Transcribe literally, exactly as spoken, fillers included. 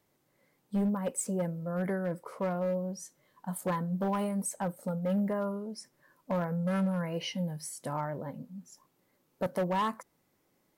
You might see a murder of crows, a flamboyance of flamingos, or a murmuration of starlings. But the wax